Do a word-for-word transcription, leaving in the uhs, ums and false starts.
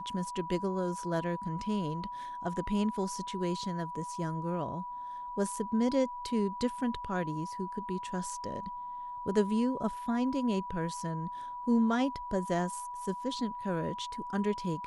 which Mister Bigelow's letter contained of the painful situation of this young girl, was submitted to different parties who could be trusted, with a view of finding a person who might possess sufficient courage to undertake